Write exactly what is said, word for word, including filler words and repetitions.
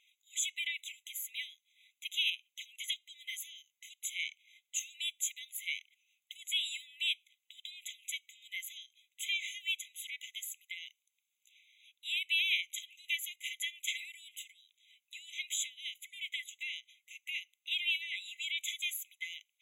오십 위를 기록했으며 특히 경제적 부문에서 부채, 주 및 지방세, 토지 이용 및 노동 정책 부문에서 최하위 점수를 받았습니다. 이에 비해 전국에서 가장 자유로운 주로 뉴햄셔와 플로리다주가 각각 일 위와 이 위를 차지했습니다.